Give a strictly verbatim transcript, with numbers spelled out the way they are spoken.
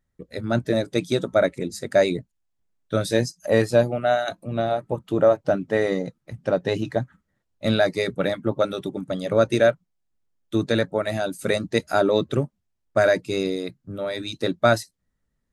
es mantenerte quieto para que él se caiga. Entonces, esa es una, una postura bastante estratégica en la que, por ejemplo, cuando tu compañero va a tirar, tú te le pones al frente al otro para que no evite el pase.